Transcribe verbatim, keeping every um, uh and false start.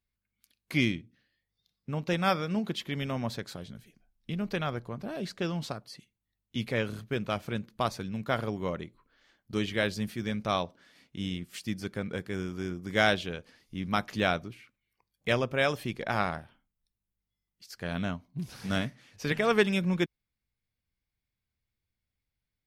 que não tem nada, nunca discriminou homossexuais na vida. E não tem nada contra. Ah, isso cada um sabe de si. E que de repente à frente passa-lhe num carro alegórico dois gajos em fio dental e vestidos a, a, de, de gaja e maquilhados, ela para ela fica, ah, isto se calhar não, não é? Ou seja, aquela velhinha que nunca